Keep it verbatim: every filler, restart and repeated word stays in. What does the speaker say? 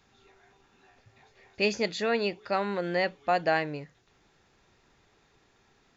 песня johnny камнепадами